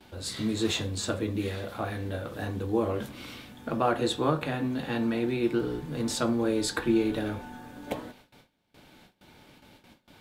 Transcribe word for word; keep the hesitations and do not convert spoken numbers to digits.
as musicians of India and, uh, and the world about his work, and, and maybe it'll in some ways create a